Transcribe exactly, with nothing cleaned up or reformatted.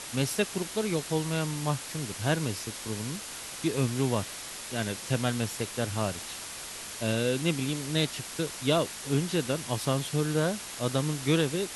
Meslek grupları yok olmaya mahkumdur. Her meslek grubunun bir ömrü var. Yani temel meslekler hariç. Ee, ne bileyim ne çıktı? Ya önceden asansörler adamın görevi